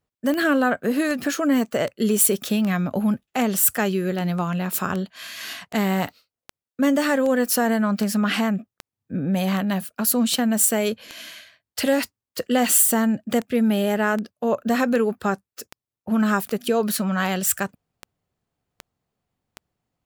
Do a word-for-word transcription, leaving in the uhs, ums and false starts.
Den handlar, huvudpersonen heter Lizzie Kingham och hon älskar julen i vanliga fall. Eh, men det här året så är det någonting som har hänt med henne. Alltså hon känner sig trött, ledsen, deprimerad, och det här beror på att hon har haft ett jobb som hon har älskat